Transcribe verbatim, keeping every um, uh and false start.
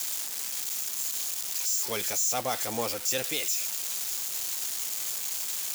Сколько собака может терпеть?